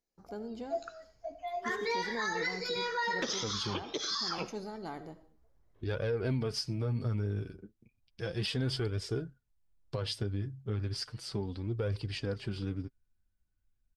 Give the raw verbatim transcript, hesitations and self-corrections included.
Saklanınca hiçbir çözüm olmuyor. Belki bir terapi hemen çözerlerdi. Ya en, en basitinden hani ya eşine söylese başta bir öyle bir sıkıntısı olduğunu belki bir şeyler çözülebilir.